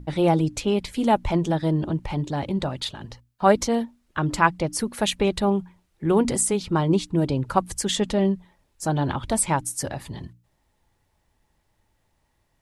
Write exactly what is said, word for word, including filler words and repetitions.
Realität vieler Pendlerinnen und Pendler in Deutschland. Heute, am Tag der Zugverspätung, lohnt es sich, mal nicht nur den Kopf zu schütteln, sondern auch das Herz zu öffnen.